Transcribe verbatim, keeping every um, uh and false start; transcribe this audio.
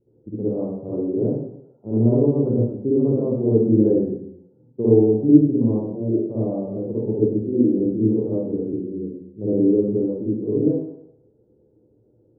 ασφαλεία, ανάλογα με τα συστήματα που επιλέγει. Το σύστημα που θα τροφοδοτηθεί, ελπίζω κάποια στιγμή να τελειώσει αυτή η ιστορία,